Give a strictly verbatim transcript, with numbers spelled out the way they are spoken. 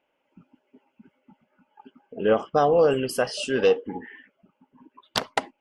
Leurs paroles ne s'achevaient plus.